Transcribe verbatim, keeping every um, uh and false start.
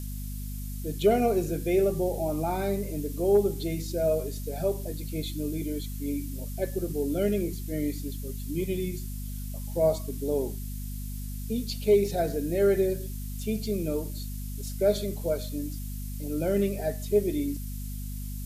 The journal is available online, and the goal of J C E L is to help educational leaders create more equitable learning experiences for communities across the globe. Each case has a narrative, teaching notes, discussion questions, and learning activities